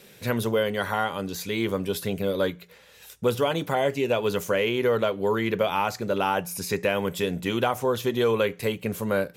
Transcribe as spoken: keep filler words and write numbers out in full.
In terms of wearing your heart on the sleeve, I'm just thinking of, like, was there any part of you that was afraid or like worried about asking the lads to sit down with you and do that first video, like taken from a